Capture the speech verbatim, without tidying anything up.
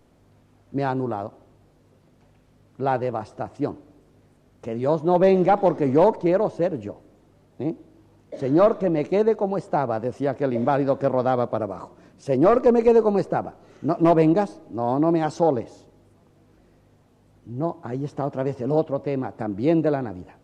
me ha anulado. La devastación. Que Dios no venga porque yo quiero ser yo. ¿Eh? Señor, que me quede como estaba, decía aquel inválido que rodaba para abajo. Señor, que me quede como estaba. No, no vengas, no, no me asoles. No, ahí está otra vez el otro tema también de la Navidad.